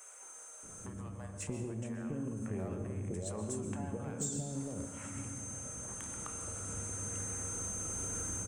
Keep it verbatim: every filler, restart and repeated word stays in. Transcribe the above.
People mention virtual reality is also timeless.